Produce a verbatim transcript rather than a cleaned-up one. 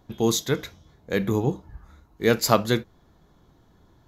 posted এইটো হ'ব ইয়াত সাবজেক্ট